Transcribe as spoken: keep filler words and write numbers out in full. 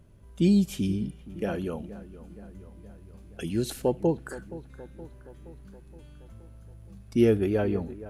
第一题要用 a useful book， 第二个要用